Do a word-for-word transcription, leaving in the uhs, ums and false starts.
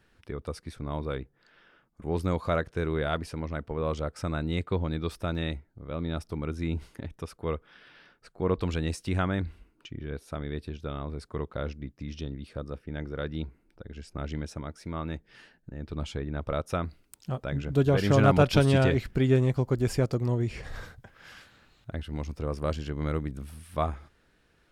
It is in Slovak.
Tie otázky sú naozaj rôzneho charakteru. Ja by som možno aj povedal, že ak sa na niekoho nedostane, veľmi nás to mrzí. Je to skôr, skôr o tom, že nestíhame. Čiže sami viete, že naozaj skoro každý týždeň vychádza Finax Radi, takže snažíme sa maximálne. Nie je to naša jediná práca. A takže do ďalšieho verím, natáčania ich príde niekoľko desiatok nových. Takže možno treba zvážiť, že budeme robiť dva